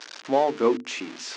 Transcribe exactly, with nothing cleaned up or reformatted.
Small goat cheese.